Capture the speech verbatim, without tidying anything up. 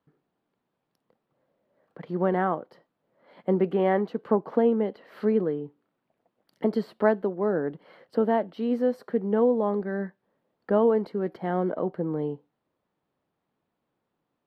But he went out and began to proclaim it freely and to spread the word, so that Jesus could no longer go into a town openly.